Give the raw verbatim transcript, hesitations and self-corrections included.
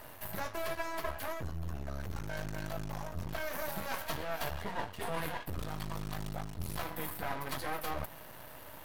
Yeah, come on, Tony.